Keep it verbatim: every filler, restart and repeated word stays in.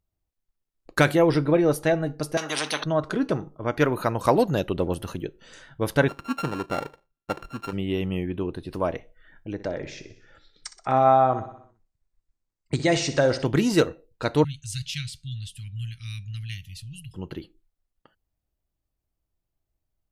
Как я уже говорил, постоянно, постоянно держать окно открытым. Во-первых, оно холодное, оттуда воздух идет. Во-вторых, птицы налетают. Под птицами я имею в виду вот эти твари летающие. А я считаю, что бризер, который за час полностью обновляет весь воздух внутри,